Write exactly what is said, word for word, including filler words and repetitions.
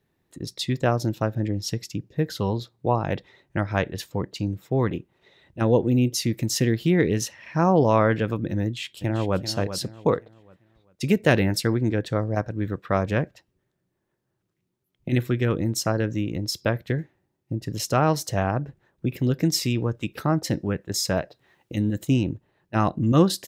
is two thousand five hundred sixty pixels wide, and our height is fourteen forty. Now what we need to consider here is how large of an image can our website support. To get that answer, we can go to our RapidWeaver project, and if we go inside of the inspector into the Styles tab, we can look and see what the content width is set in the theme. Now most